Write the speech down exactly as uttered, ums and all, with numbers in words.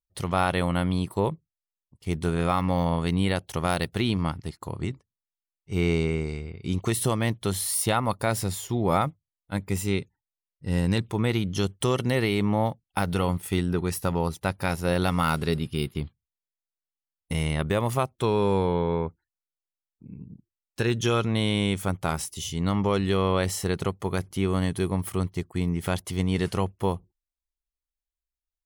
trovare un amico che dovevamo venire a trovare prima del Covid e in questo momento siamo a casa sua, anche se eh, nel pomeriggio torneremo a Dronfield, questa volta a casa della madre di Katie. E abbiamo fatto tre giorni fantastici. Non voglio essere troppo cattivo nei tuoi confronti e quindi farti venire troppo